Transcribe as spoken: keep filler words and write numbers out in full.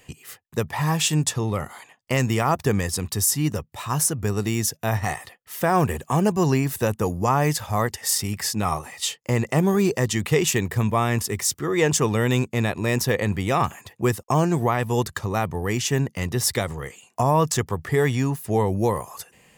the passion to learn, and the optimism to see the possibilities ahead. Founded on a belief that the wise heart seeks knowledge, and Emory Education combines experiential learning in Atlanta and beyond with unrivaled collaboration and discovery, all to prepare you for a world